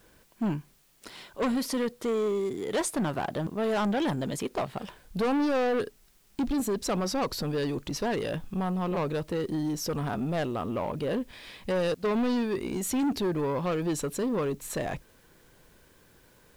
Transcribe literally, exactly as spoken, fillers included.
Mm. Och hur ser det ut i resten av världen? Vad gör andra länder med sitt avfall? De gör i princip samma sak som vi har gjort i Sverige. Man har lagrat det i sådana här mellanlager. De är ju i sin tur då, har det visat sig varit säkra.